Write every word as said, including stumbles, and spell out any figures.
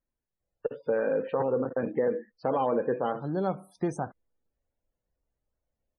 في شهر مثلا كام، سبعة ولا تسعة؟ خلينا في تسعة.